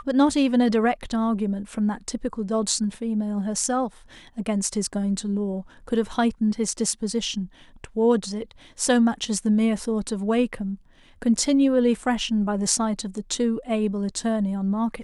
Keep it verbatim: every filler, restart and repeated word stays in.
but not even a direct argument from that typical Dodgson female herself against his going to law could have heightened his disposition towards it so much as the mere thought of Wakem, continually freshened by the sight of the too able attorney on market